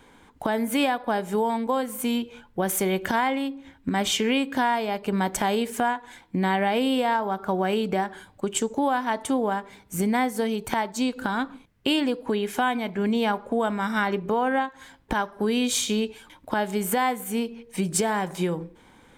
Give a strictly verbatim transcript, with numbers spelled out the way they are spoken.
kuanzia kwa viongozi wa serikali, mashirika ya kimataifa na raia wa kawaida kuchukua hatua zinazohitajika ili kuifanya dunia kuwa mahali bora pa kuishi kwa vizazi vijavyo.